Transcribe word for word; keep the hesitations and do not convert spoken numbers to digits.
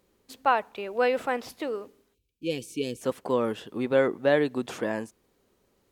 Party. Were you friends too? Yes, yes, of course. We were very good friends.